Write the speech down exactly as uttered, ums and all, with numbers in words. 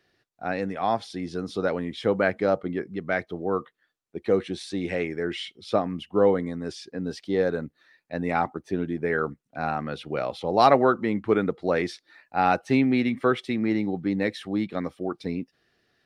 uh, in the off season, so that when you show back up and get, get back to work, the coaches see, hey, there's something's growing in this, in this kid, and, and the opportunity there um, as well. So a lot of work being put into place. Uh, team meeting, first team meeting will be next week on the fourteenth.